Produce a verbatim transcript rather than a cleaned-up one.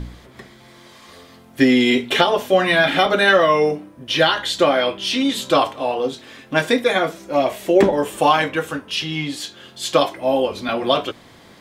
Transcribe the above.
the California Habanero Jack style cheese stuffed olives, and I think they have uh, four or five different cheese stuffed olives, and I would love to